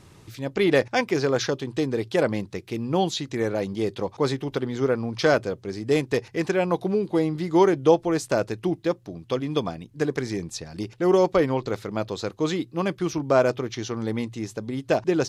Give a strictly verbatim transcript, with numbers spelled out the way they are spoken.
fine aprile, anche se ha lasciato intendere chiaramente che non si tirerà indietro. Quasi tutte le misure annunciate dal Presidente entreranno comunque in vigore dopo l'estate, tutte appunto all'indomani delle presidenziali. L'Europa, inoltre, ha affermato Sarkozy, non è più sul baratro e ci sono elementi di stabilità della